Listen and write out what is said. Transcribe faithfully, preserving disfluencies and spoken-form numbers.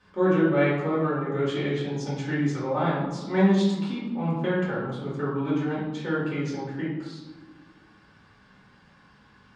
Georgia, by clever negotiations and treaties of alliance, managed to keep on fair terms with her belligerent Cherokees and Creeks.